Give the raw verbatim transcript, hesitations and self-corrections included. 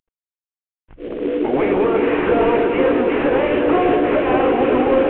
We were so insane.